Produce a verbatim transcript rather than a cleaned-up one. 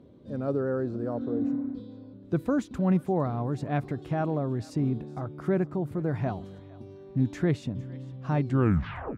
in other areas of the operation. The first twenty-four hours after cattle are received are critical for their health. Nutrition, hydration,